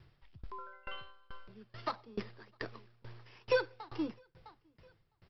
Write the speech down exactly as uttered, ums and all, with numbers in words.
You fucking psycho. You fucking...